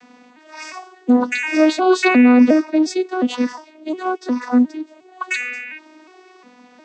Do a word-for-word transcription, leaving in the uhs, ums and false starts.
There's also another crazy touch in Ottawa County.